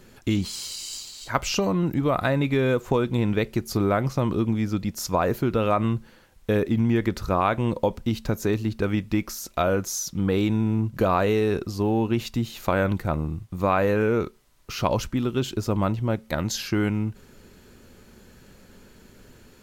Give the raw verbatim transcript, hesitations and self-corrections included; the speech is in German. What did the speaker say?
Ich habe schon über einige Folgen hinweg jetzt so langsam irgendwie so die Zweifel daran äh, in mir getragen, ob ich tatsächlich Daveed Diggs als Main Guy so richtig feiern kann, weil schauspielerisch ist er manchmal ganz schön